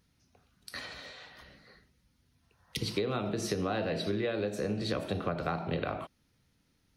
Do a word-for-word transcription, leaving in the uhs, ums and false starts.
Ich gehe mal ein bisschen weiter. Ich will ja letztendlich auf den Quadratmeter kommen.